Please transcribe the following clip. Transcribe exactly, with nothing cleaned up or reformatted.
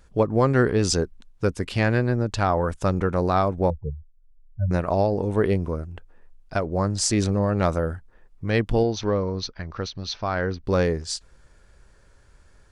What wonder is it that the cannon in the tower thundered a loud welcome, and that all over England, at one season or another, maypoles rose and Christmas fires blazed.